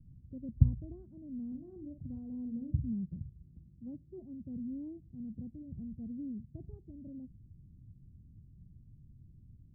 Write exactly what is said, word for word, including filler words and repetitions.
તો તે પાતળા અને નાના મુખવાળા લેન્સ માટે વસ્તુ અંતર્યું અને પ્રતિ અંતરવી તથા કેન્દ્ર